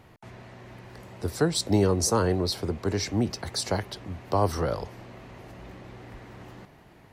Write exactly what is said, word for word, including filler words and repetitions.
The first neon sign was for the British meat extract Bovril.